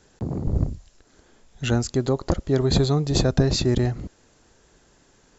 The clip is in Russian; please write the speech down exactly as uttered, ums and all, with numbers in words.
женский доктор первый сезон десятая серия